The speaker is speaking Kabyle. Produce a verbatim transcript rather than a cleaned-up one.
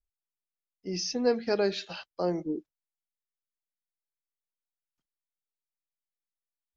Yessen amek ara yecḍeḥ tango.